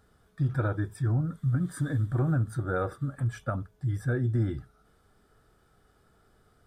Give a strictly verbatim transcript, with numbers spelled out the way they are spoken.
Die Tradition, Münzen in Brunnen zu werfen, entstammt dieser Idee.